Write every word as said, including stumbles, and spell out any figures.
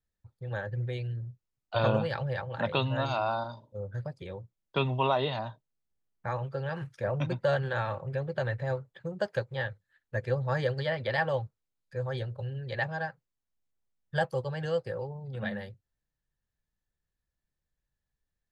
Nhưng mà sinh viên không đúng Ờ, với ổng thì ổng là lại cưng á hơi, hả? ừ, hơi khó chịu. Cưng vô lay á hả? Không, ông cưng lắm, kiểu ông biết tên là ông kiểu biết tên này theo hướng tích cực nha, là kiểu hỏi gì ông có giải, giải đáp luôn, kiểu hỏi gì ông cũng giải đáp hết á. Lớp tôi có mấy đứa kiểu như vậy Ừ. này.